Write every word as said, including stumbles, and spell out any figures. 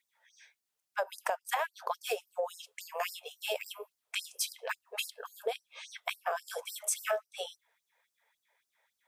Và mình cảm giác là có thể ngồi nhiều ngày để nghe anh kể chuyện lại mệt luôn đấy. Anh nói ở Tiền Giang thì